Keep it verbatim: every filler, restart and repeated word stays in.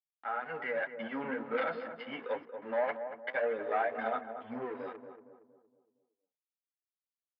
an der University of North Carolina, U R A.